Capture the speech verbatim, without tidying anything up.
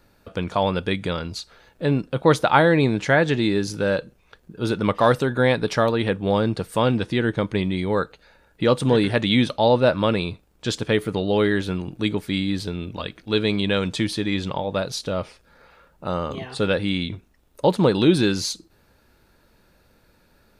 up and calling the big guns. And of course, the irony and the tragedy is that, was it the MacArthur grant that Charlie had won to fund the theater company in New York? He ultimately had to use all of that money just to pay for the lawyers and legal fees and like living, you know, in two cities and all that stuff. Um, yeah. So that he ultimately loses